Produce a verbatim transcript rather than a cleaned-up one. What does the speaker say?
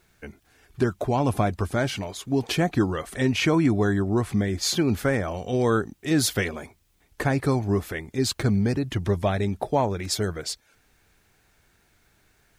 Their qualified professionals will check your roof and show you where your roof may soon fail or is failing. Kaiko Roofing is committed to providing quality service.